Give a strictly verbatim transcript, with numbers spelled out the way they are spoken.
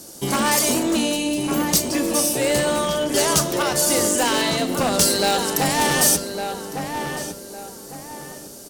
Hiding me to fulfill their heart's desire for love.